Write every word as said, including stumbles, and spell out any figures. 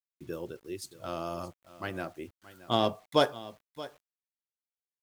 build at least. Uh, might not be. Uh, but uh, but